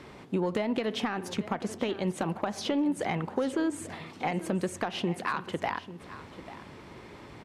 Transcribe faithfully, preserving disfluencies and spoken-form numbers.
You will then get a chance to participate in some questions and quizzes and some discussions after that.